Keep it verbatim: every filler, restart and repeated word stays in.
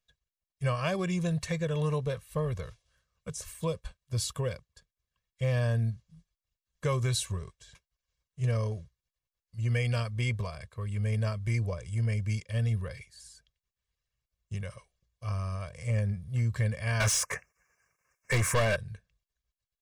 You know, I would even take it a little bit further. Let's flip the script and go this route. You know, you may not be black, or you may not be white. You may be any race, you know, uh, and you can ask a friend,